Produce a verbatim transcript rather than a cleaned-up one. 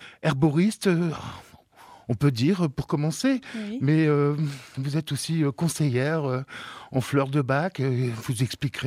Herboriste, euh, on peut dire, pour commencer. Oui. Mais euh, vous êtes aussi conseillère euh, en fleurs de bac. Euh, vous expliquerez